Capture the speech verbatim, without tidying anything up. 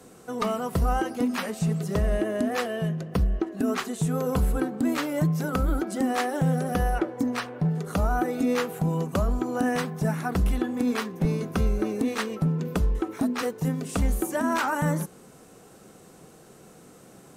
ورفاقك الشتاء لو تشوف البيت رجع خايف وظلت احرك الميل بيدي حتى تمشي الساعة